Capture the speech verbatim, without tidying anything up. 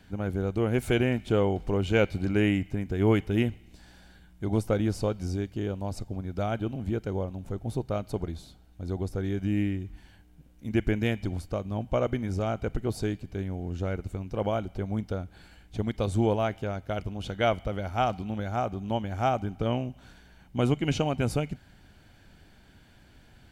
Demais vereador, referente ao projeto de lei trinta e oito aí, eu gostaria só de dizer que a nossa comunidade, eu não vi até agora, não foi consultado sobre isso, mas eu gostaria de, independente de consultado não, parabenizar, até porque eu sei que tem o Jair está fazendo um trabalho, tem muita, tinha muitas ruas lá que a carta não chegava, estava errado, número errado, nome errado, então, mas o que me chama a atenção é que